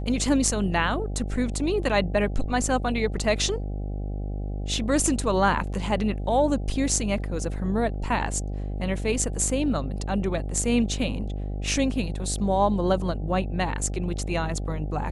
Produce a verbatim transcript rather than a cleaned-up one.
And you tell me so now, to prove to me that I'd better put myself under your protection?" She burst into a laugh that had in it all the piercing echoes of her Murat past, and her face at the same moment underwent the same change, shrinking into a small, malevolent white mask in which the eyes burned black.